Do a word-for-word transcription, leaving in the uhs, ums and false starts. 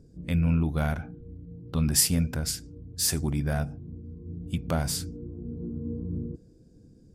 en un lugar donde sientas seguridad y paz.